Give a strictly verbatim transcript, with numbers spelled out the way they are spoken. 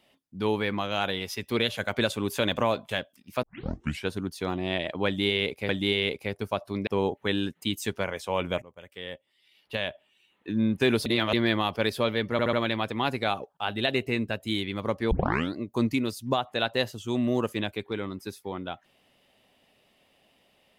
dove magari se tu riesci a capire la soluzione, però cioè il fatto che capisci la soluzione vuol dire che, vuol dire che tu hai fatto un detto quel tizio per risolverlo, perché cioè te lo so prima, ma per risolvere un problema di matematica, al di là dei tentativi, ma proprio un continuo sbatte la testa su un muro fino a che quello non si sfonda.